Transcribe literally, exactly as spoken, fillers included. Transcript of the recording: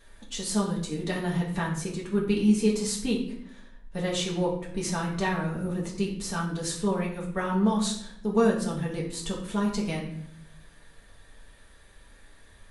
Such a solitude, Anna had fancied it would be easier to speak, but as she walked beside Darrow over the deep soundless flooring of brown moss, the words on her lips took flight again.